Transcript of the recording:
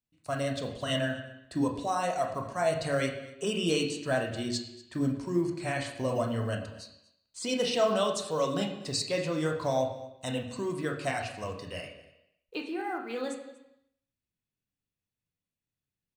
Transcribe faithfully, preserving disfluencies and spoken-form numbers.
financial planner to apply our proprietary eighty-eight strategies to improve cash flow on your rentals. See the show notes for a link to schedule your call and improve your cash flow today. If you're a real estate